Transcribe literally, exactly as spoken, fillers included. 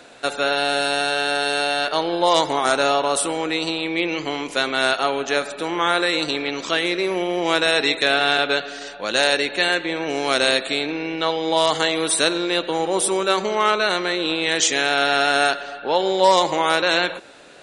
أفاء الله على رسوله منهم فما أوجفتم عليه من خيل ولا ركاب ولا ركاب ولكن الله يسلط رسله على من يشاء والله على